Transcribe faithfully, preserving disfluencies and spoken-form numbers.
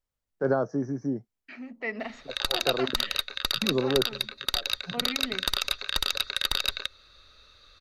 Tenaz, sí, sí, sí. Tenaz. Terrible. Horrible.